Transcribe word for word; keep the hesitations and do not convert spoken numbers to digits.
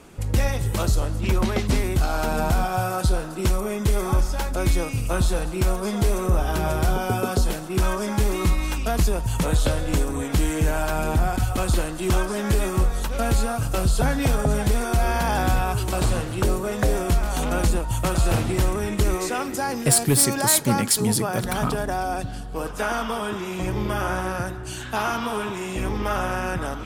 Sunday window, ah, Sunday window, ah, Sunday window, ah, Sunday window, ah, Sunday window, ah, Sunday window, ah, Sunday window, ah, Sunday window, ah, Sunday window. Sometimes exclusive to spin x music dot com. But I'm only a man, I'm only a man. I'm